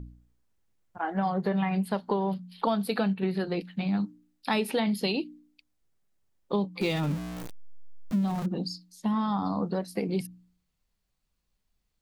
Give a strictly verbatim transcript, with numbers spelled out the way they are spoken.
Northern lines आपको कौन सी country से देखनी है? आइसलैंड से ही? ओके, नॉर्थ ईस्ट, हाँ उधर से भी।